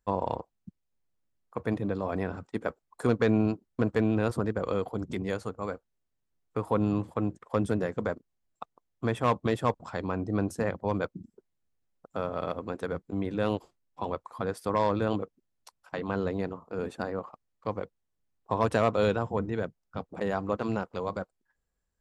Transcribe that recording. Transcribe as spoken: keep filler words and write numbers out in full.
ก็ก็เป็นเทนเดอร์ลอยเนี่ยนะครับที่แบบคือมันเป็นมันเป็นเนื้อส่วนที่แบบเออคนกินเยอะสุดเพราะแบบเออคนคนคนส่วนใหญ่ก็แบบไม่ชอบไม่ชอบไขมันที่มันแทรกเพราะว่าแบบเออมันจะแบบมีเรื่องของแบบคอเลสเตอรอลเรื่องแบบไขมันอะไรเงี้ยเนาะเออใช่ก็ครับก็แบบพอเข้าใจว่าเออถ้าคนที่แบบกับพยายามลดน้ำหนักหรือว่าแบบ